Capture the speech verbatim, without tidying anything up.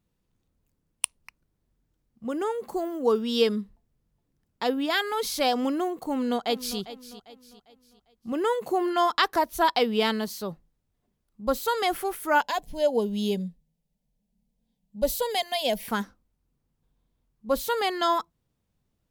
Mununkum wɔ wiem. Awia no hyɛ mununkum no akyi. Mununkum no akata awia no so. Bosome foforɔ apue wɔ wiem. Bosome no yɛ fa. Bosome no